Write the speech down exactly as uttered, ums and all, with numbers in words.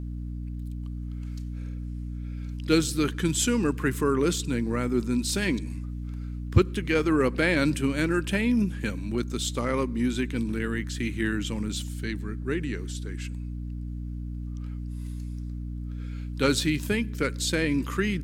Does the consumer prefer listening rather than sing? Put together a band to entertain him with the style of music and lyrics he hears on his favorite radio station. Does he think that saying creeds